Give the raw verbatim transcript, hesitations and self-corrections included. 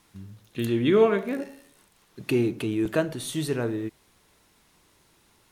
Que lle Vigor, que queda? Que, que lle canta Suze la bebé.